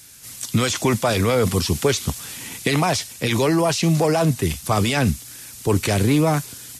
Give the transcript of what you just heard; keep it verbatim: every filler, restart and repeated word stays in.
No es culpa del nueve, por supuesto. Es más, el gol lo hace un volante, Fabián, porque arriba